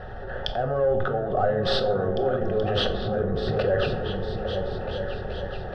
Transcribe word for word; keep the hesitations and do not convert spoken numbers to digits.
Emerald, gold, iron, silver, wood, just the connections.